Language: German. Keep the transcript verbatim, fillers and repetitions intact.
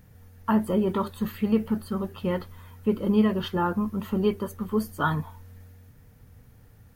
Als er jedoch zu Philippe zurückkehrt, wird er niedergeschlagen und verliert das Bewusstsein.